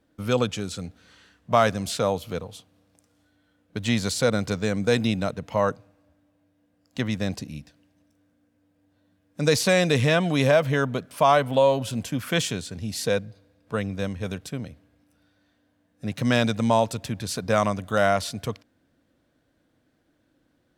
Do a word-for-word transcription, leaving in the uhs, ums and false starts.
villages and buy themselves victuals. But Jesus said unto them, They need not depart. Give ye then to eat. And they say unto him, We have here but five loaves and two fishes. And he said, Bring them hither to me. And he commanded the multitude to sit down on the grass, and took